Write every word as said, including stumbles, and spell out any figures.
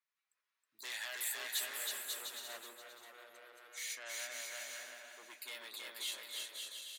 They had four children, Sharon, who became a Jewish.